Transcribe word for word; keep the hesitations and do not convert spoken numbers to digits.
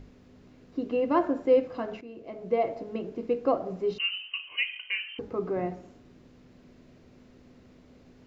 he gave us a safe country and dared to make difficult decisions to progress